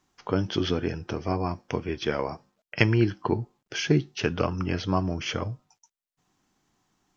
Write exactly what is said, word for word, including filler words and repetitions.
W końcu zorientowała, powiedziała: — Emilku, przyjdźcie do mnie z mamusią.